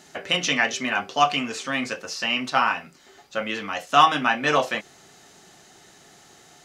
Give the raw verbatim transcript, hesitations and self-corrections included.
By pinching, I just mean I'm plucking the strings at the same time. So I'm using my thumb and my middle finger.